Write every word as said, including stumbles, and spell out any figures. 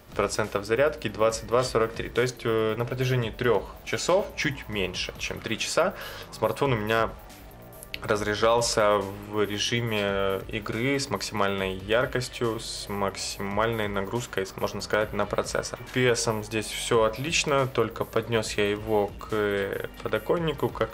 процентов зарядки двадцать два сорок три. То есть на протяжении трех часов, чуть меньше, чем три часа, смартфон у меня разряжался в режиме игры с максимальной яркостью, с максимальной нагрузкой, можно сказать, на процессор. пи эс здесь все отлично, только поднес я его к подоконнику, как